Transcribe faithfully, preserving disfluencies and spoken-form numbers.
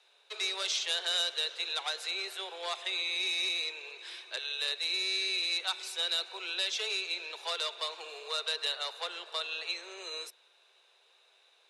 والشهادة العزيز الرحيم الذي أحسن كل شيء خلقه وبدأ خلق الإنسان